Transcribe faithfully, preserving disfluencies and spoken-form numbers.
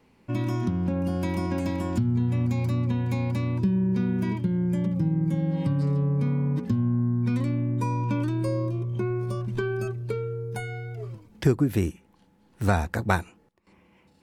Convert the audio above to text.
Thưa quý vị và các bạn,